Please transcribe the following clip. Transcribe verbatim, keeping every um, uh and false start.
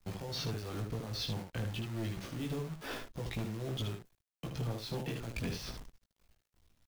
en française à l'opération Enduring Freedom pour qu'il monte Opération Héraclès.